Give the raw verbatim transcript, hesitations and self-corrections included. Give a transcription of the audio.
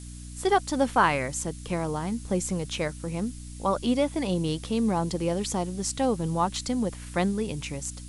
"Sit up to the fire," said Caroline, placing a chair for him, while Edith and Amy came round to the other side of the stove and watched him with friendly interest.